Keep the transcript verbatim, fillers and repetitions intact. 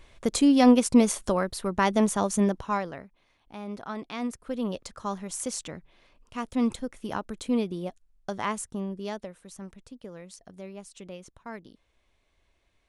The two youngest Miss Thorpes were by themselves in the parlour, and on Anne's quitting it to call her sister, Catherine took the opportunity of asking the other for some particulars of their yesterday's party.